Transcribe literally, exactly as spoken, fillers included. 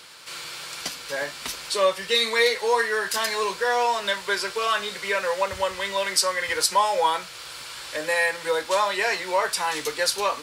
Okay? So if you're gaining weight or you're a tiny little girl and everybody's like, well, I need to be under a one to one wing loading, so I'm going to get a small one. And then be like, well, yeah, you are tiny, but guess what?